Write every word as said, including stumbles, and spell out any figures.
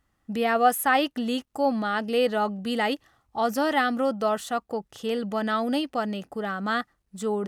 व्यावसायिक लिगको मागले रग्बीलाई अझ राम्रो दर्शकको खेल बनाउनै पर्ने कुरामा जोड